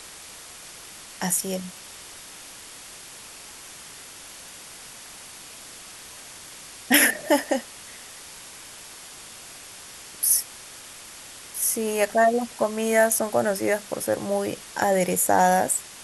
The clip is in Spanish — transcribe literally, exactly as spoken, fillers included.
Así es. S sí, acá las comidas son conocidas por ser muy aderezadas.